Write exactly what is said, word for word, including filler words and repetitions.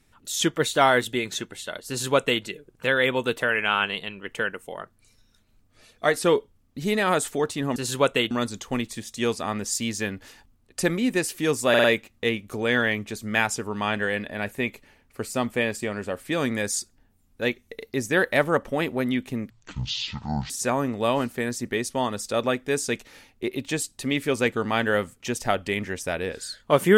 superstars being superstars. This is what they do. They're able to turn it on and return to form. All right, so he now has fourteen home This is what they runs and twenty-two steals on the season. To me, this feels like a glaring, just massive reminder, and, and I think for some fantasy owners are feeling this. Like, is there ever a point when you can consider selling low in fantasy baseball on a stud like this? Like, it, it just, to me, feels like a reminder of just how dangerous that is. Well, if you